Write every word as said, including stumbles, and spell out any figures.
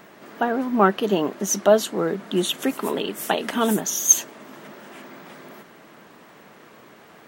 Viral marketing is a buzzword used frequently by economists.